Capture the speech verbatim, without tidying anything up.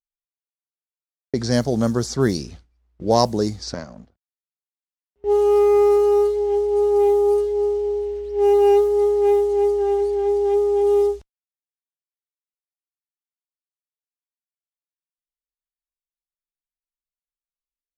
Example number three, wobbly sound.